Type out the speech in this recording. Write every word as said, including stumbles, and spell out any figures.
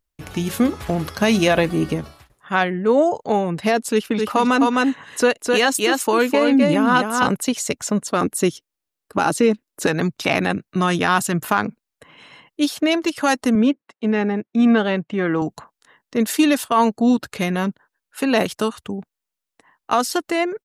Perspektiven und Karrierewege. Hallo und herzlich willkommen, willkommen zur, zur ersten, ersten Folge, Folge im Jahr, Jahr zwanzig sechsundzwanzig, quasi zu einem kleinen Neujahrsempfang. Ich nehme dich heute mit in einen inneren Dialog, den viele Frauen gut kennen, vielleicht auch du. Außerdem